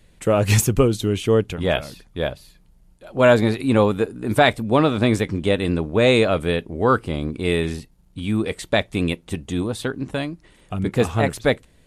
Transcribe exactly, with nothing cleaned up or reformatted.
drug as opposed to a short-term yes, drug. Yes, yes. What I was going to say, you know, the, in fact, one of the things that can get in the way of it working is you expecting it to do a certain thing. Um, because expect